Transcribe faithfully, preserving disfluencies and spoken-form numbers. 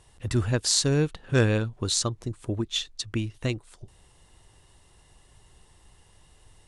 and to have served her was something for which to be thankful.